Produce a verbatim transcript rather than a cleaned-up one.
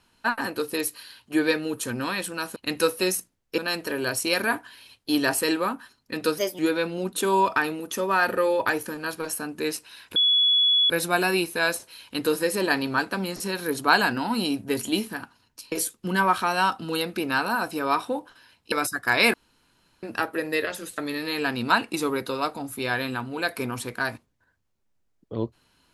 entonces llueve mucho, ¿no? Es una zona, entonces, es una entre la sierra y la selva, entonces llueve mucho, hay mucho barro, hay zonas bastante resbaladizas, entonces el animal también se resbala, ¿no? Y desliza. Es una bajada muy empinada hacia abajo y vas a caer. Aprender a sostener también en el animal y sobre todo a confiar en la mula que no se cae. Ok.